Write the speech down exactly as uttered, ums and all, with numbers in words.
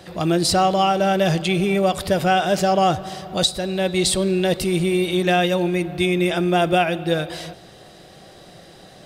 ومن سار على نهجه واقتفى أثره واستنى بسنته إلى يوم الدين. أما بعد،